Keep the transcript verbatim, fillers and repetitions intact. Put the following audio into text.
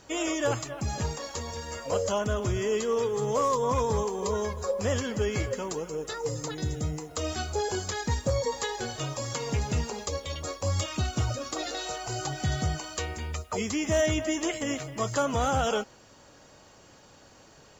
مطانا ويو ملبيك ورقتي إذا جاي بدحي مكمارا